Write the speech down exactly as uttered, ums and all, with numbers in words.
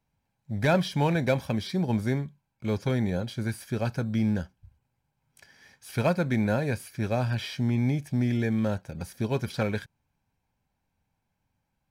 גם שמונה, גם חמישים רומזים לאותו עניין, שזה ספירת הבינה. ספירת הבינה היא הספירה השמינית מלמטה. בספירות אפשר ללכת